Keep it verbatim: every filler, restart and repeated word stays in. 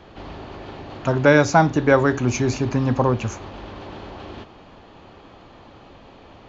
Тогда я сам тебя выключу, если ты не против.